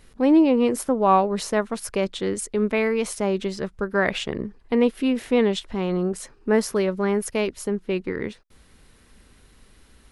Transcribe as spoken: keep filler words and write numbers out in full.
Leaning against the wall were several sketches in various stages of progression, and a few finished paintings, mostly of landscapes and figures.